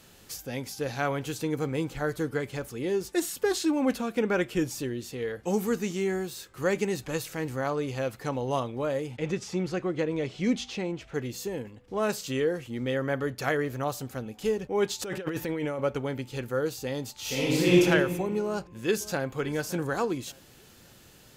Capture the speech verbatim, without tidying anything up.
Thanks to how interesting of a main character Greg Heffley is, especially when we're talking about a kids series here. Over the years, Greg and his best friend Rowley have come a long way, and it seems like we're getting a huge change pretty soon. Last year, you may remember Diary of an Awesome Friendly Kid, which took everything we know about the Wimpy Kid verse and changed the entire formula, this time putting us in Rowley's